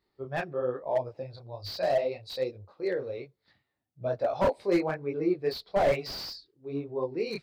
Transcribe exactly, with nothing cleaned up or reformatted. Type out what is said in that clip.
remember all the things I'm going to say and say them clearly. But uh, hopefully when we leave this place, we will leave